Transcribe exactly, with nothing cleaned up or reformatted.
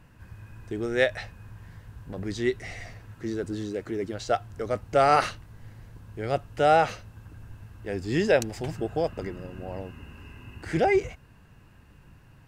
ということで、まあ、無事くじ台とじゅうじ台クリアできました。よかったよかった。いやじゅうじ台もそもそも怖かったけど、もうあの暗い